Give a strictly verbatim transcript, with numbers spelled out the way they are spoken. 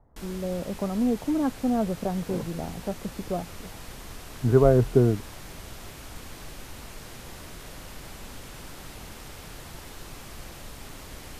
economiei. Cum reacționează francezii la această situație? Întrebarea este